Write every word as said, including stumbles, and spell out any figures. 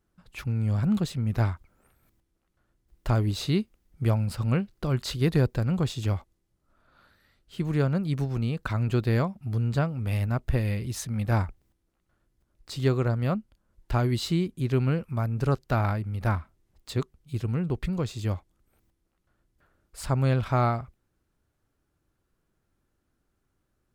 중요한 것입니다. 다윗이 명성을 떨치게 되었다는 것이죠. 히브리어는 이 부분이 강조되어 문장 맨 앞에 있습니다. 직역을 하면 다윗이 이름을 만들었다입니다. 즉 이름을 높인 것이죠. 사무엘하